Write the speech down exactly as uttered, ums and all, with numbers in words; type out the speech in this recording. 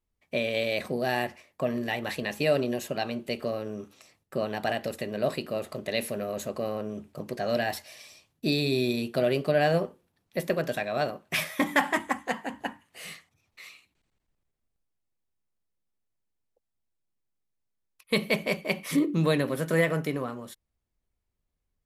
eh, jugar con la imaginación y no solamente con, con aparatos tecnológicos, con teléfonos o con computadoras. Y colorín colorado, este cuento se ha acabado. Bueno, pues otro día continuamos.